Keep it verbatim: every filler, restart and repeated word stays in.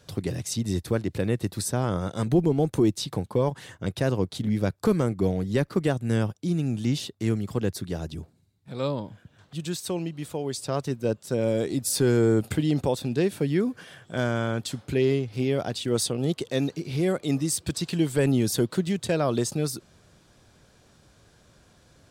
Entre galaxies, des étoiles, des planètes et tout ça, un, un beau moment poétique encore, un cadre qui lui va comme un gant. Jaco Gardner in English et au micro de la Tsugi Radio. Hello. You just told me before we started that uh, it's a pretty important day for you uh, to play here at Eurosonic and here in this particular venue. So could you tell our listeners